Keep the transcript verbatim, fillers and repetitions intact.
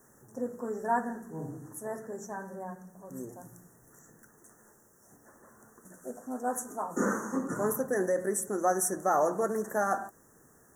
Tripković Dragan, Cvetković Andrija, odsutan. Ukupno dvadeset dva. Konstatujem da je prisutno dvadeset dva odbornika.